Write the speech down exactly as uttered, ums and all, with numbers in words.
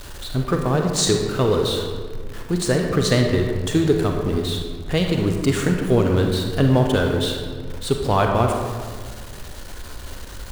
and provided silk colours, which they presented to the companies, painted with different ornaments and mottos supplied by